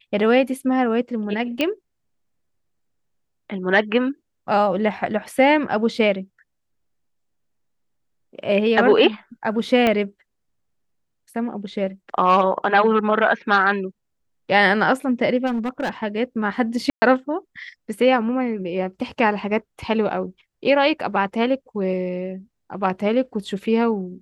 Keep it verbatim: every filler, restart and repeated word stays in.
الرواية دي اسمها رواية المنجم. المنجم. اه لح- لحسام ابو شارب. آه، هي ابو برضه. ايه؟ ابو شارب. حسام ابو شارب. اه، انا اول مرة اسمع عنه. يعني انا اصلا تقريبا بقرا حاجات ما حدش يعرفها. بس هي عموما يعني بتحكي على حاجات حلوه قوي. ايه رايك ابعتها لك و ابعتها لك وتشوفيها